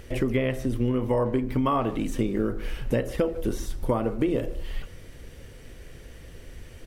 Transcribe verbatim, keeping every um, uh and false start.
Natural gas is one of our big commodities here. That's helped us quite a bit.